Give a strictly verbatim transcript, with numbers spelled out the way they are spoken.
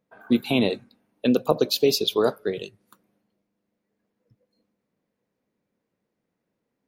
repainted, and the public spaces were upgraded.